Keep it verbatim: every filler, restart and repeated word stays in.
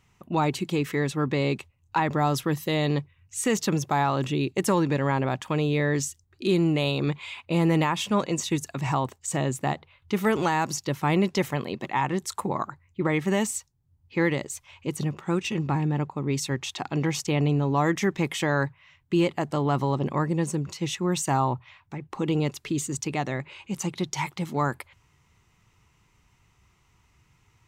Y two K fears were big, eyebrows were thin, systems biology, it's only been around about twenty years in name. And the National Institutes of Health says that different labs define it differently, but at its core, you ready for this? Here it is. It's an approach in biomedical research to understanding the larger picture, be it at the level of an organism, tissue, or cell, by putting its pieces together. It's like detective work.